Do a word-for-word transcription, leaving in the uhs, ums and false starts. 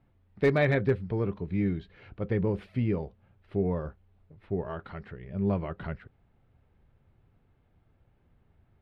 They might have different political views, but they both feel for for our country and love our country.